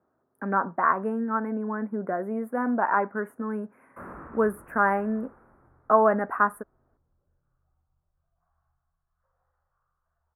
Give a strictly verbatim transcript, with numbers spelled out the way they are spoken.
I'm not bagging on anyone who does use them, but I personally was trying, oh, and a passive